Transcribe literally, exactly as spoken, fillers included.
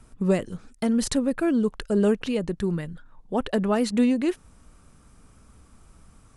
Well, and Mister Wicker looked alertly at the two men. What advice do you give?